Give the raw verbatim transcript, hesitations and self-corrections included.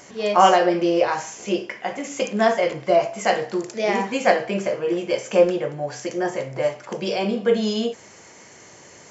or like when they are sick. I think sickness and death, these are the two these, these are the things that really that scare me the most. Sickness and death, could be anybody.